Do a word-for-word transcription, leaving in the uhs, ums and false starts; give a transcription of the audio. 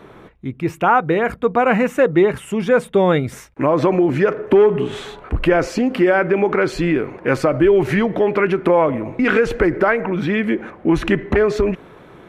e que está aberto para receber sugestões. Nós vamos ouvir a todos, porque é assim que é a democracia, é saber ouvir o contraditório e respeitar, inclusive, os que pensam